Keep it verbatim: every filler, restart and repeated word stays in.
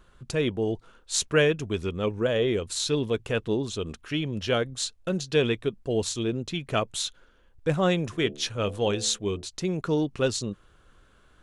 table spread with an array of silver kettles and cream jugs and delicate porcelain teacups, behind which her voice would tinkle pleasant.